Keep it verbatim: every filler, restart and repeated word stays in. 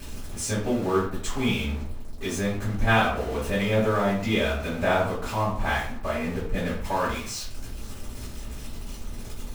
The simple word between is incompatible with any other idea than that of a compact by independent parties.